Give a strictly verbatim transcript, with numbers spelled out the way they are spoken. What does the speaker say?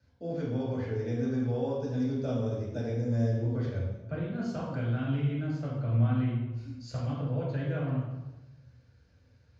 ਉਹ ਫਿਰ ਬਹੁਤ ਖੁਸ਼ ਹੋਏ, ਕਹਿੰਦੇ ਵੀ ਬਹੁਤ ਜਾਣੀ ਕਿ ਧੰਨਵਾਦ ਕੀਤਾ, ਕਹਿੰਦੇ ਮੈਂ ਰੂਹ ਖੁਸ਼ ਕਰਤੀ। ਪਰ ਇਹਨਾਂ ਸਭ ਗੱਲਾਂ ਲਈ, ਇਹਨਾਂ ਸਭ ਕੰਮਾਂ ਲਈ ਸਮਾਂ ਤਾਂ ਬਹੁਤ ਚਾਹੀਦਾ ਹੋਣਾ?